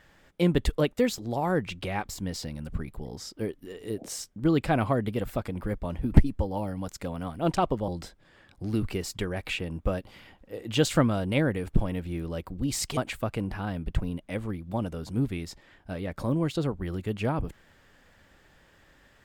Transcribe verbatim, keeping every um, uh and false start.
in between, like, there's large gaps missing in the prequels. It's really kind of hard to get a fucking grip on who people are and what's going on, on top of old Lucas direction. But just from a narrative point of view, like, we skip much fucking time between every one of those movies. Uh, yeah, Clone Wars does a really good job of